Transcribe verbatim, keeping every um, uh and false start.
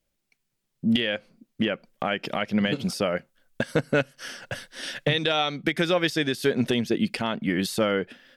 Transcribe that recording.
Yeah. Yep. I, I can imagine so. And um, because obviously there's certain themes that you can't use. So